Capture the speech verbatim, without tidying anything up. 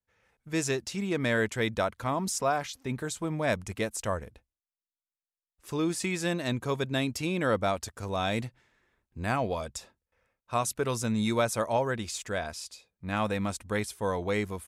Visit tdameritrade.com slash thinkorswimweb to get started. Flu season and covid nineteen are about to collide. Now what? Hospitals in the U S are already stressed. Now they must brace for a wave of